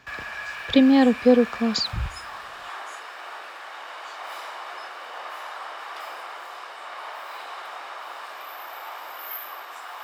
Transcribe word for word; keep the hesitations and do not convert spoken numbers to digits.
к примеру первый класс